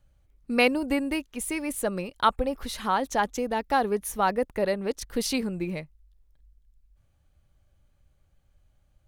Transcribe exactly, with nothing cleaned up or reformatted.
ਮੈਨੂੰ ਦਿਨ ਦੇ ਕਿਸੇ ਵੀ ਸਮੇਂ ਆਪਣੇ ਖੁਸ਼ਹਾਲ ਚਾਚੇ ਦਾ ਘਰ ਵਿੱਚ ਸਵਾਗਤ ਕਰਨ ਵਿੱਚ ਖੁਸ਼ੀ ਹੁੰਦੀ ਹੈ।